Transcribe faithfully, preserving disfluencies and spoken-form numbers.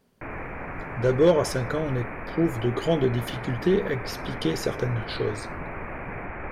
D'abord, à cinq ans, on éprouve de grandes difficultés à expliquer certaines choses.